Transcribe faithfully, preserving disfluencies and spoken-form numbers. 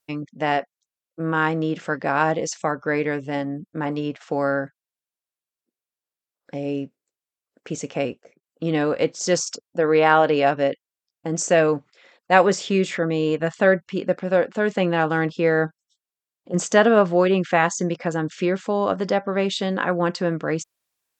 think that my need for God is far greater than my need for a piece of cake. You know, it's just the reality of it. And so that was huge for me. The third pe- the thir- third thing that I learned here, instead of avoiding fasting because I'm fearful of the deprivation, I want to embrace